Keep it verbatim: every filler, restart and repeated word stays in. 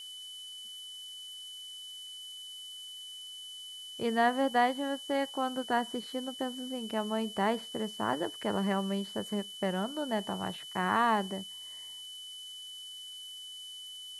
E na verdade você, quando tá assistindo, pensa assim, que a mãe tá estressada, porque ela realmente tá se recuperando, né? Tá machucada.